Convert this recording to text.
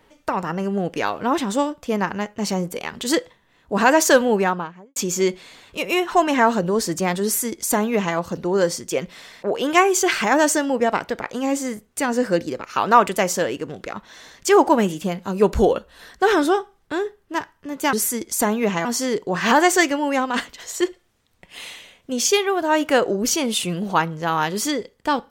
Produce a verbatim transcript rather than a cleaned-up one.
到达那个目标，然后我想说天哪，那那现在是怎样？就是我还要再设目标吗？还是其实因为因为后面还有很多时间啊，就是四三月还有很多的时间，我应该是还要再设目标吧，对吧？应该是这样是合理的吧？好，那我就再设了一个目标，结果过没几天啊又破了，那我想说嗯，那那这样是三月还要是我还要再设一个目标吗？就是你陷入到一个无限循环，你知道吗？就是到